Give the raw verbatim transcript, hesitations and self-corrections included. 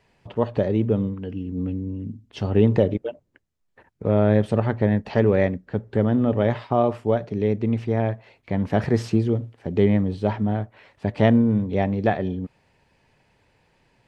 تروح تقريبا من ال... من شهرين تقريبا. آه، هي بصراحة كانت حلوة يعني، كنت كمان رايحها في وقت اللي هي الدنيا فيها كان في آخر السيزون، فالدنيا مش زحمة. فكان يعني لا